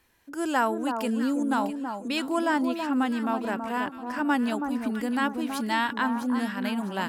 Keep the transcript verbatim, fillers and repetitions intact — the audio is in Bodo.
गोलाव विकेन्डनि उनाव बे गलानि खामानि मावग्राफ्रा खामानियाव फैफिनगोन ना फैफिना आं बुंनो हानाय नंला।